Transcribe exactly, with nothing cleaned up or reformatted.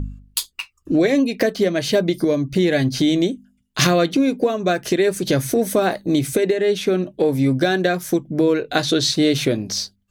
Wengi kati ya mashabiki wa mpira nchini hawajui kwamba kirefu cha FUFA ni Federation of Uganda Football Associations.